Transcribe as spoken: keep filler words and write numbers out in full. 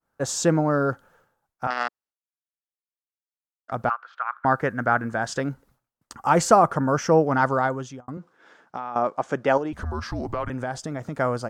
a similar uh, about the stock market and about investing. I saw a commercial whenever I was young, uh, a Fidelity commercial about investing. I think I was like